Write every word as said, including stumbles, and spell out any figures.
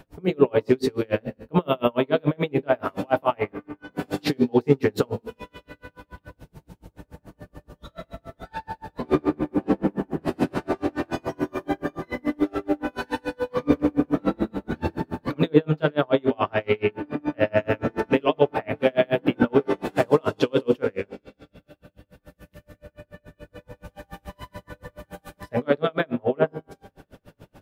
咁要耐少少嘅。咁啊，我而家嘅 Mac Mini 都係行 WiFi 嘅，全無線傳送。咁呢個音質咧，可以話係誒，你攞部平嘅電腦係好難做得到出嚟嘅。成個系統有咩唔好咧？